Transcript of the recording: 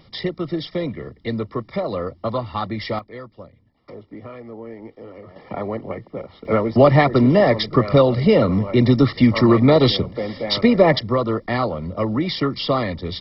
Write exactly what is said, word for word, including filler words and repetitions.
tip of his finger in the propeller of a hobby shop airplane. I was behind the wing, and I, I went like this. And I was what happened next propelled him into the future of medicine. Spivak's brother, Alan, a research scientist,